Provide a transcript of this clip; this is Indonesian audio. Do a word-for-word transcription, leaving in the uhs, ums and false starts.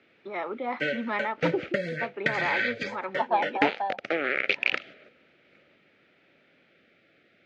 Ya udah, gimana pun kita pelihara aja sih marmutnya gitu.